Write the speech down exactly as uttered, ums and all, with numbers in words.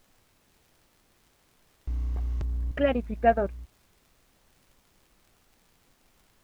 Clarificador.